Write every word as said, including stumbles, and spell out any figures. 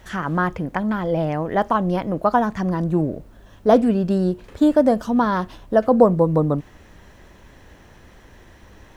ค่ะมาถึงตั้งนานแล้วแล้วตอนนี้หนูก็กำลังทำงานอยู่แล้วอยู่ดีๆพี่ก็เดินเข้ามาแล้วก็บ่นบ่นบ่นบ่น